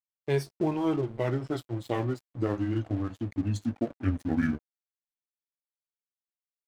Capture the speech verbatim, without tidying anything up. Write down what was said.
Es uno de los varios responsables de abrir el comercio turístico en Florida.